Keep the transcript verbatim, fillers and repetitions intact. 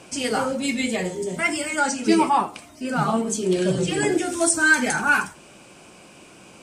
谢了，别别家的，赶紧的要洗。挺好，洗了，好不起你。今天你就多刷点哈。